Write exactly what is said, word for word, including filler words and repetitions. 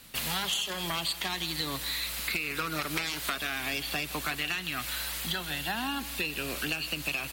Hermoso, más cálido que lo normal para esta época del año. Lloverá, pero las temperaturas